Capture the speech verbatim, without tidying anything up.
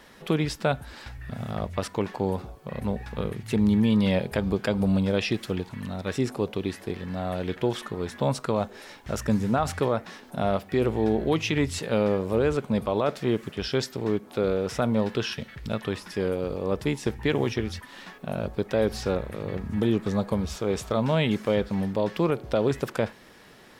туриста, поскольку, ну, тем не менее, как бы, как бы мы ни рассчитывали там, на российского туриста или на литовского, эстонского, скандинавского, в первую очередь в Рязань и по Латвии путешествуют сами латыши. Да, то есть латвийцы в первую очередь пытаются ближе познакомиться со своей страной, и поэтому Балтур – это та выставка,